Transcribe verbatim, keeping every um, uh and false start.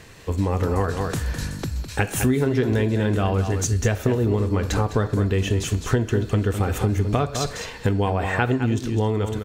of modern art. At three hundred ninety-nine dollars, it's definitely one of my top recommendations from printers under five hundred bucks, and while I haven't used it long enough to